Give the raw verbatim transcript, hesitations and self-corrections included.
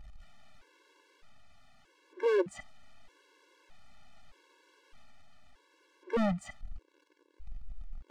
goods, goods.